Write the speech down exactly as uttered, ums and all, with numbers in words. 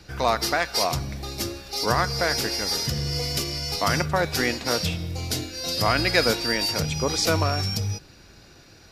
Clock Backlock, Rock Back Recovery, Vine Apart three in Touch, Vine Together three in Touch. Go to Semi.